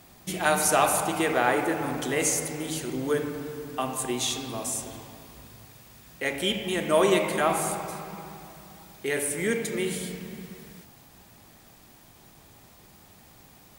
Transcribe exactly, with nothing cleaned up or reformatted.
auf saftige Weiden und lässt mich ruhen am frischen Wasser. Er gibt mir neue Kraft, er führt mich